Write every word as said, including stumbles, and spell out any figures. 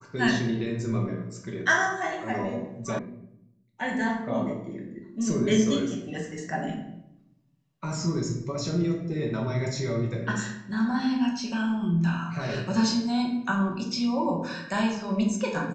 はい。と一緒にレンズ豆を作るやつ。ああ、はいはい。あの、ザあれ、ダーコーが、デっていう、うん、そうです、レンテそうです。ッケっていうやつですかね。あ、そうです。場所によって名前が違うみたいあ、です。名前が違うんだ。はい。私ね、あの、一応、大豆を見つけたん